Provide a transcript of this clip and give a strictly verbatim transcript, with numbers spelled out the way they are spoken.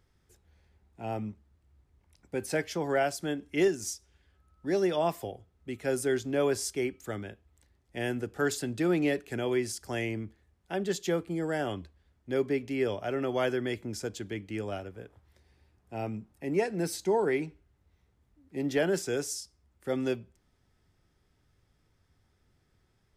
Um, but sexual harassment is really awful because there's no escape from it. And the person doing it can always claim, I'm just joking around. No big deal. I don't know why they're making such a big deal out of it. Um, and yet in this story, in Genesis, from the